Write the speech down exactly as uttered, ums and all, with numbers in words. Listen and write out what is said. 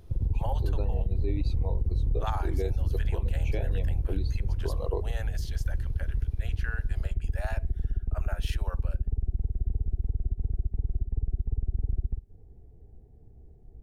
Создание независимого государства является законочаянием палестинского народа.